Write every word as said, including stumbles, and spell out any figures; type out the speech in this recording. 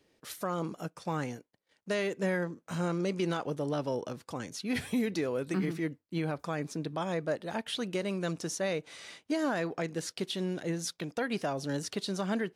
from a client, they, they're um, maybe not with the level of clients you, you deal with mm-hmm. if you you have clients in Dubai, but actually getting them to say, yeah, I, I, this kitchen is thirty thousand or this kitchen's one hundred